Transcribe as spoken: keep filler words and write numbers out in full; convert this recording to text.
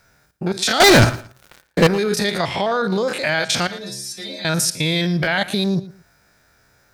with China. And we would take a hard look at China's stance in backing